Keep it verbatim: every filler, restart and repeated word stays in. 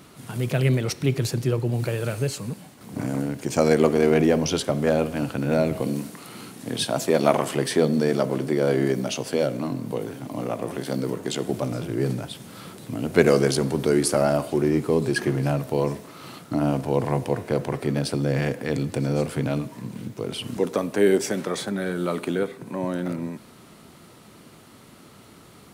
A mí que alguien me lo explique el sentido común que hay detrás de eso, ¿no? Eh, quizá de lo que deberíamos es cambiar en general con, es hacia la reflexión de la política de vivienda social, ¿no? Pues, o la reflexión de por qué se ocupan las viviendas, ¿vale? Pero desde un punto de vista jurídico, discriminar por, eh, por, por, qué, por quién es el, de, el tenedor final, pues... Es importante centrarse en el alquiler, no en...